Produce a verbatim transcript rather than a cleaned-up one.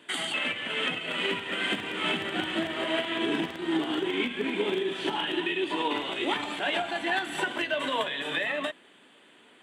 Встает Одесса предо мной, любимый.